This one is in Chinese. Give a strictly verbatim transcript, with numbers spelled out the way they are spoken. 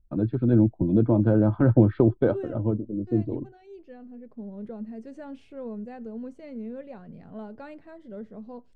的就是那种恐龙的状态，然后让我受不了，然后就把它送走了。对，你不能一直让它是恐龙状态，就像是我们家德牧现在已经有两年了，刚一开始的时候